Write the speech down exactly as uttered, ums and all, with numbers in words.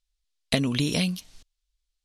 Annullering.